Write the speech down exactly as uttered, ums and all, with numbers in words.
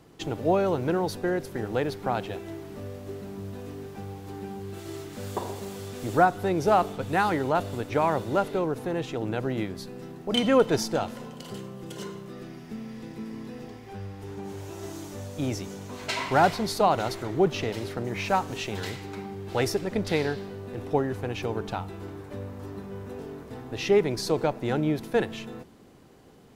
of oil and mineral spirits for your latest project. You wrap things up, but now you're left with a jar of leftover finish you'll never use. What do you do with this stuff? Easy. Grab some sawdust or wood shavings from your shop machinery, place it in a container, and pour your finish over top. The shavings soak up the unused finish.